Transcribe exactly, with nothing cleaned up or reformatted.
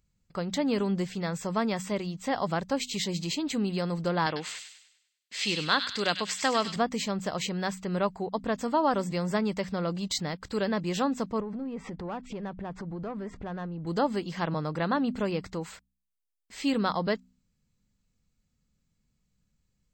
Kończenie rundy finansowania serii C o wartości sześćdziesiąt milionów dolarów. Firma, która powstała w dwa tysiące osiemnastym roku, opracowała rozwiązanie technologiczne, które na bieżąco porównuje sytuację na placu budowy z planami budowy i harmonogramami projektów. Firma obecnie